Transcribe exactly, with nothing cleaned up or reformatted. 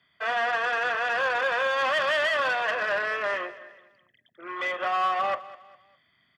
मेरा